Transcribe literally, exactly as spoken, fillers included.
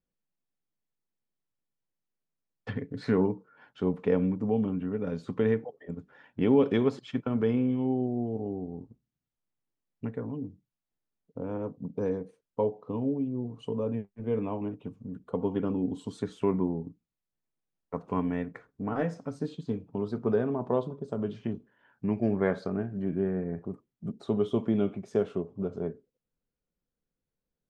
Show, show, porque é muito bom mesmo, de verdade, super recomendo. Eu eu assisti também o como é que é o nome? Ah, é Falcão e o Soldado Invernal, né, que acabou virando o sucessor do Capitão América. Mas assiste sim, quando você puder, numa próxima, quem sabe a gente não conversa, né, de, de- sobre a sua opinião, o que que você achou da série.